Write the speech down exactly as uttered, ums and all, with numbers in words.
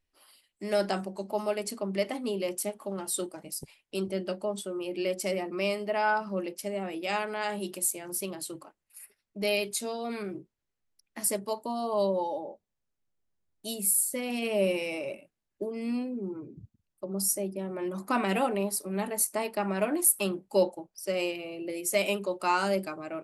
No, tampoco como leche completas ni leches con azúcares. Intento consumir leche de almendras o leche de avellanas y que sean sin azúcar. De hecho, mm, hace poco hice un, ¿cómo se llaman? Los camarones, una receta de camarones en coco. Se le dice encocada de camarón.